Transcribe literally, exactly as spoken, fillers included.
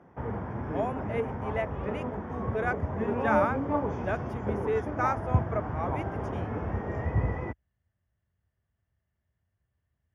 हम एहि इलेक्ट्रिक कुकरक ऊर्जा दक्ष विशेषता सँ प्रभावित छी।